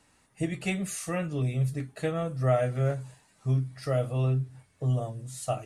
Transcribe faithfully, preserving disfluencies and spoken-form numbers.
He became friendly with the camel driver who traveled alongside.